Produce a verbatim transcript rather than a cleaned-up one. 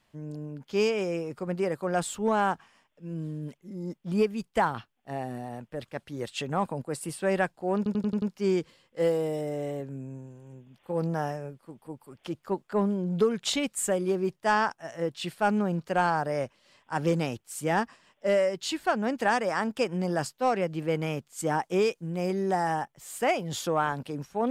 mh, che, come dire, con la sua mh, lievità, eh, per capirci, no? Con questi suoi racconti eh, con, con, che con dolcezza e lievità eh, ci fanno entrare a Venezia, eh, ci fanno entrare anche nella storia di Venezia e nel senso anche, in fondo,